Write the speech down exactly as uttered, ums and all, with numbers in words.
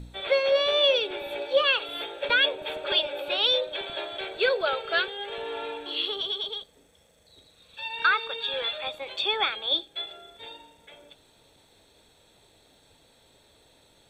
Balloons! Yes! Thanks, Quincy. You're welcome. I've got you a present too, Annie.